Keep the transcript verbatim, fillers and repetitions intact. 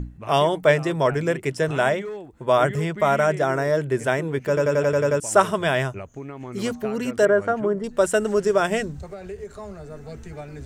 आउं पंहिंजे modular kitchen लाइ वाढे पारां ॼाणायल डिज़ाइन विकल्प साह में आहियां। इहे पूरी तरह सां मुंहिंजी पसंदि मूजिबि आहिनि।